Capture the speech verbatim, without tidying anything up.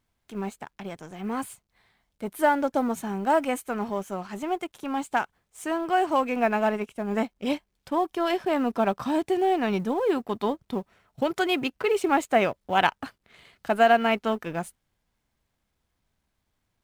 きました。ありがとうございます。鉄&ともさんがゲストの放送を初めて聞きました。すんごい方言が流れてきたので、え、東京 エフエム から変えてないのにどういうことと本当にびっくりしましたよ。わら。飾らないトークが